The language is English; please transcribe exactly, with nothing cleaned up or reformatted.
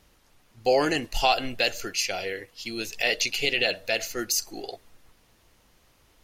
Born in Potton, Bedfordshire, he was educated at Bedford School.